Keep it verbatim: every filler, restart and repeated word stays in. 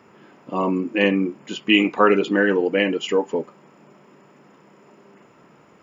um, and just being part of this merry little band of stroke folk.